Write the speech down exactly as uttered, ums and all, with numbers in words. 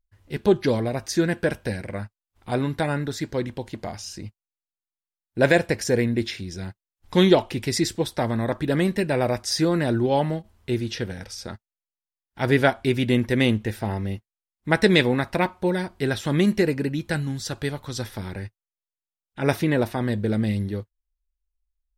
e poggiò la razione per terra, allontanandosi poi di pochi passi. La Vertex era indecisa, con gli occhi che si spostavano rapidamente dalla razione all'uomo e viceversa. Aveva evidentemente fame, ma temeva una trappola e la sua mente regredita non sapeva cosa fare. Alla fine la fame ebbe la meglio.